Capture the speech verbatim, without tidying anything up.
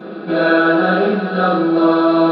إله إلا الله